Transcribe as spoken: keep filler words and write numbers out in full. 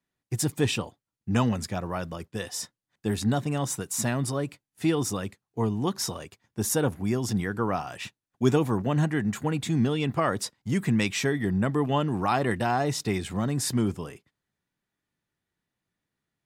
It's official. No one's got a ride like this. There's nothing else that sounds like, feels like, or looks like the set of wheels in your garage. With over one hundred twenty-two million parts, you can make sure your number one ride or die stays running smoothly.